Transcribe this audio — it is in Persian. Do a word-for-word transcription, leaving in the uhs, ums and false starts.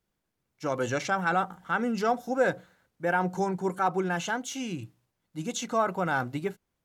جابجاش هم حالا همینجام خوبه. برم کنکور قبول نشم چی؟ دیگه چی کار کنم؟ دیگه